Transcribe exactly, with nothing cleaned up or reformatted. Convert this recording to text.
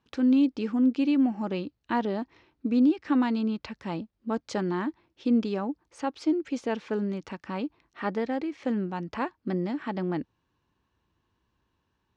सावथुननि दिहुनगिरि महरै आरो बिनि खामानिनि थाखाय बच्चनआ हिन्दीआव साबसिन फीचार फिल्मनि थाखाय हादोरारि फिल्म बान्था मोननो हादोंमोन।